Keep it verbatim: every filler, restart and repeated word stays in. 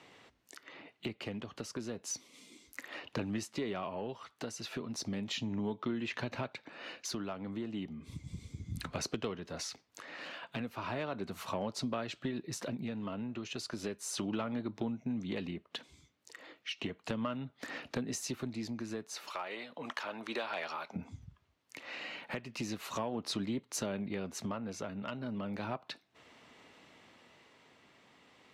Ihr kennt doch das Gesetz. Dann wisst ihr ja auch, dass es für uns Menschen nur Gültigkeit hat, solange wir leben. Was bedeutet das? Eine verheiratete Frau zum Beispiel ist an ihren Mann durch das Gesetz so lange gebunden, wie er lebt. Stirbt der Mann, dann ist sie von diesem Gesetz frei und kann wieder heiraten. Hätte diese Frau zu Lebzeiten ihres Mannes einen anderen Mann gehabt,